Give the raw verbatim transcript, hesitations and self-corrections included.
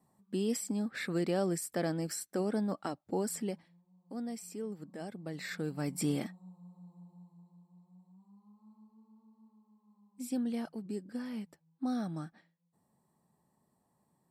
Песню швырял из стороны в сторону, а после уносил в дар большой воде. «Земля убегает, мама!»